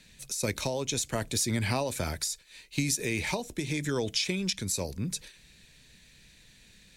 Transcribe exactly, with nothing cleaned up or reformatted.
psychologist practicing in Halifax. He's a health behavioral change consultant.